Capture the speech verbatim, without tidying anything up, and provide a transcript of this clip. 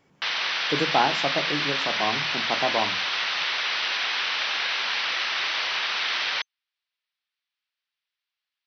Ketupat salted egg yolk sotong and pata bomb.